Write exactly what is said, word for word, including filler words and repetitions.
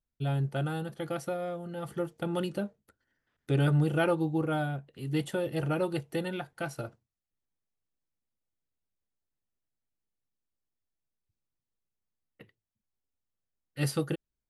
la ventana de nuestra casa una flor tan bonita, pero es muy raro que ocurra, y de hecho es raro que estén en las casas. Eso